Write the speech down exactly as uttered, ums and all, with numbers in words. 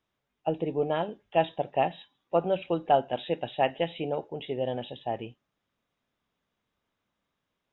El tribunal, cas per cas, pot no escoltar el tercer passatge si no ho considera necessari.